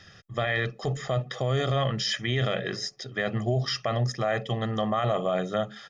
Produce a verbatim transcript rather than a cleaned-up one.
Weil Kupfer teurer und schwerer ist, werden Hochspannungsleitungen normalerweise